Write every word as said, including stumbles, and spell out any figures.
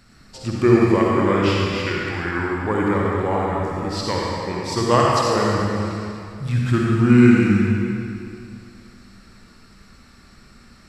to build that relationship where you're way down the line of this stuff. But so that's when you can really